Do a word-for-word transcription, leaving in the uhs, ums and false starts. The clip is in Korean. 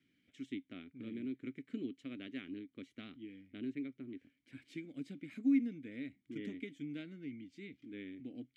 맞출 수 있다. 그러면은 네. 그렇게 큰 오차가 나지 않을 것이다. 예. 라는 생각도 합니다. 자, 지금 어차피 하고 있는데 두텁게 예. 준다는 의미지 네. 뭐 없,